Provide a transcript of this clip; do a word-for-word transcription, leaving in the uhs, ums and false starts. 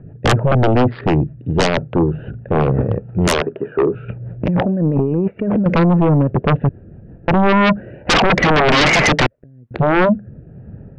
Έχουμε μιλήσει για τους ε, Νάρκισσους. Έχουμε μιλήσει, έχουμε κάνει βιομετρικό σε έχουμε ξαναμιλήσει και